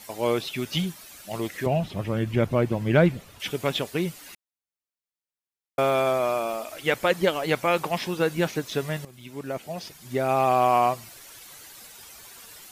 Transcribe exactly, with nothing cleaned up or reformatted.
Alors, euh, Scotty, en l'occurrence, j'en ai déjà parlé dans mes lives, je serais pas surpris. Il euh, n'y a pas dire, il a pas grand chose à dire cette semaine au niveau de la France. Il y a